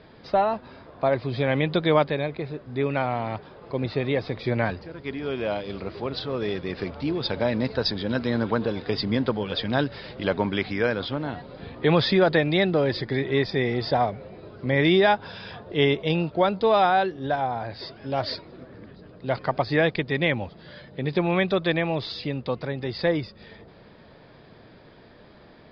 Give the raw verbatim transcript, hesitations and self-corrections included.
Para el funcionamiento que va a tener, que es de una comisaría seccional. ¿Se ha requerido la, el refuerzo de, de efectivos acá en esta seccional, teniendo en cuenta el crecimiento poblacional y la complejidad de la zona? Hemos ido atendiendo ese, ese, esa medida eh, en cuanto a las, las, las capacidades que tenemos. En este momento tenemos ciento treinta y seis